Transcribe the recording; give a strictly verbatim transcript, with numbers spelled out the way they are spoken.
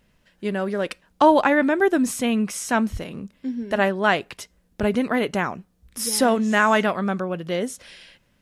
You know, you're like, oh, I remember them saying something mm-hmm. that I liked, but I didn't write it down. Yes. So now I don't remember what it is.